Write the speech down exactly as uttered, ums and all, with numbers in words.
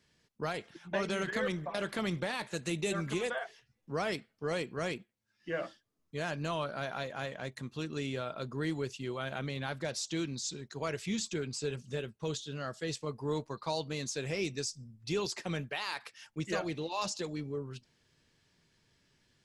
Right. Or that are coming that are coming back that they didn't get. Back. Right, right, right. Yeah. Yeah, no, I, I, I completely uh, agree with you. I, I mean, I've got students, quite a few students that have, that have posted in our Facebook group or called me and said, hey, this deal's coming back. We thought yeah. we'd lost it. We were